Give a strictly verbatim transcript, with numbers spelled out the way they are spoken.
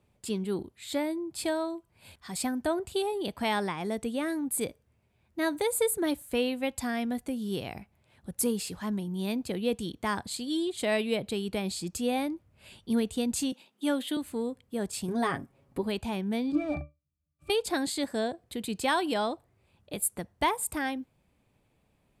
进入深秋，好像冬天也快要来了的样子。Now this is my favorite time of the year. 我最喜欢每年九月底到十一、十二月这一段时间，因为天气又舒服又晴朗，不会太闷热，非常适合出去郊游。It's the best time.